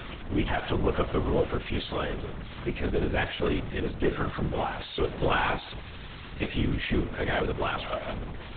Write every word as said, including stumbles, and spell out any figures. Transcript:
we have to look up the rule for Fusiliers because it is actually, it is different from blast. So with blast, if you shoot a guy with a blast weapon,